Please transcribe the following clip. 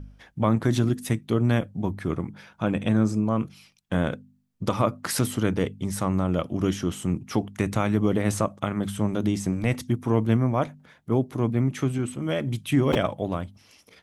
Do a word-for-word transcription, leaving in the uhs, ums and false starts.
Bankacılık sektörüne bakıyorum. Hani en azından e, daha kısa sürede insanlarla uğraşıyorsun. Çok detaylı böyle hesap vermek zorunda değilsin. Net bir problemi var ve o problemi çözüyorsun ve bitiyor ya olay.